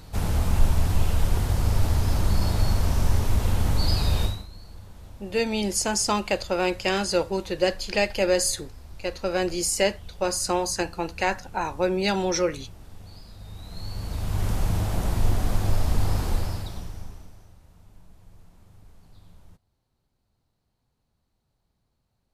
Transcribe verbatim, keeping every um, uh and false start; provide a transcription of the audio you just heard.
deux mille cinq cent quatre-vingt-quinze route d'Attila-Cabassou, quatre-vingt-dix-sept trois cent cinquante-quatre à Remire-Montjoly.